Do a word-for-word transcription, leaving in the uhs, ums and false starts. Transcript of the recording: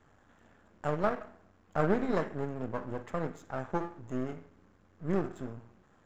I like I really like learning about electronics. I hope they will too.